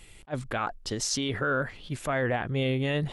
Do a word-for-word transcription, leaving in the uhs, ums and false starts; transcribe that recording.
I've got to see her. He fired at me again.